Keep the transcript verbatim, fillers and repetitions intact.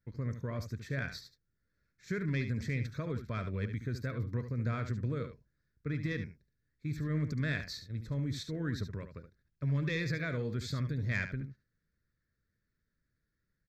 Brooklyn across the chest. Should have made them change colors, by the way, because that was Brooklyn Dodger blue. But he didn't. He threw in with the Mets, and he told me stories of Brooklyn. And one day as I got older, something happened.